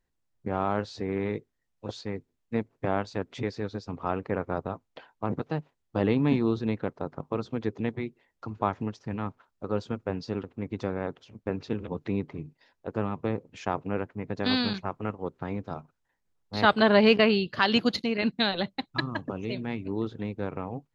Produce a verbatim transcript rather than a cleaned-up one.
प्यार से उसे इतने प्यार से अच्छे से उसे संभाल के रखा था। और पता है, भले ही मैं यूज़ नहीं करता था पर उसमें जितने भी कंपार्टमेंट्स थे ना, अगर उसमें पेंसिल रखने की जगह है तो उसमें पेंसिल होती ही थी। अगर वहाँ पे शार्पनर रखने का जगह उसमें हम्म। शार्पनर होता ही था। मैं शार्पनर रहेगा ही, खाली कुछ नहीं रहने वाला है हाँ, भले ही सेम। मैं यूज़ नहीं कर रहा हूँ